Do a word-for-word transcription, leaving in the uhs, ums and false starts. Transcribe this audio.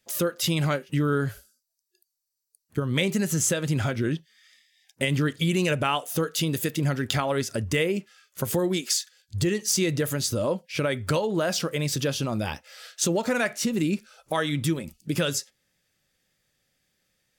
thirteen hundred, your, your maintenance is seventeen hundred, and you're eating at about thirteen to fifteen hundred calories a day for four weeks. Didn't see a difference though. Should I go less, or any suggestion on that? So what kind of activity are you doing? Because